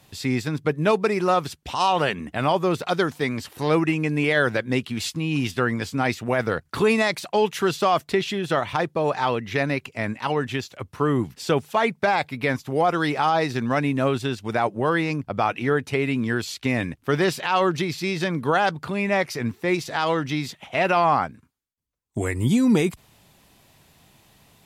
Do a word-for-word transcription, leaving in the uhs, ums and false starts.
seasons, but nobody loves pollen and all those other things floating in the air that make you sneeze during this nice weather. Kleenex Ultra Soft Tissues are hypoallergenic and allergist approved. So fight back against watery eyes and runny noses without worrying about irritating your skin. For this allergy season, grab Kleenex and face allergies head on. When you make